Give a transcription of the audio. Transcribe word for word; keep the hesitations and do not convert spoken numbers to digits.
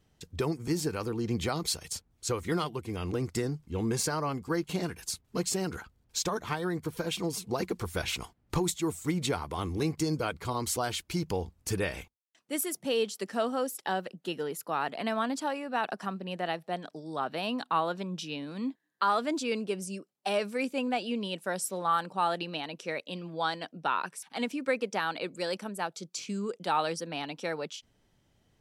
don't visit other leading job sites. So if you're not looking on LinkedIn, you'll miss out on great candidates like Sandra. Start hiring professionals like a professional. Post your free job on linkedin dot com slash people today. This is Paige, the co-host of Giggly Squad, and I want to tell you about a company that I've been loving, Olive and June. Olive and June gives you everything that you need for a salon-quality manicure in one box. And if you break it down, it really comes out to two dollars a manicure, which